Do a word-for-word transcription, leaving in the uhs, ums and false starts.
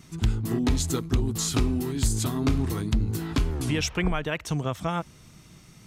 Wo ist der Blut, wo ist am Rind? Wir springen mal direkt zum Refrain.